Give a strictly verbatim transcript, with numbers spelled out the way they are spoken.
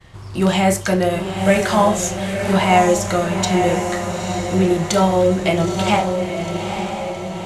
Your hair's gonna break off, your hair is going to look really dull and unkept.